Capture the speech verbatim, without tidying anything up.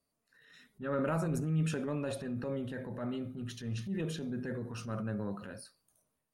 Miałem razem z nimi przeglądać ten tomik jako pamiętnik szczęśliwie przebytego koszmarnego okresu.